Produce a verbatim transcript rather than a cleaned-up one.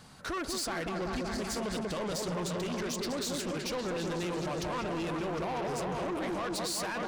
Current society, where people make some of the dumbest and most dangerous choices for their children in the name of autonomy and know-it-allism, Hungry Hearts is sadly